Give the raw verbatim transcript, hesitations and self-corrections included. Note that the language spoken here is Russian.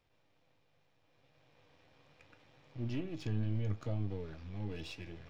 Удивительный мир Камбалы. Новые серии.